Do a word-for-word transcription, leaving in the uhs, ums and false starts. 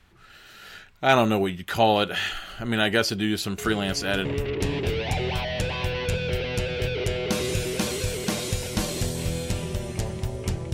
I don't know what you'd call it. I mean, I guess I do some freelance edit.